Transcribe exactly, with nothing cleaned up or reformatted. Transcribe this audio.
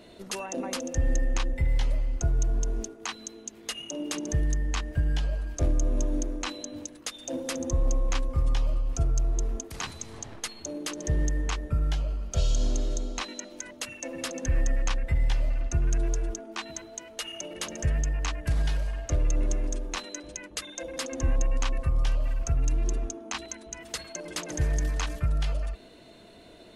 Grind my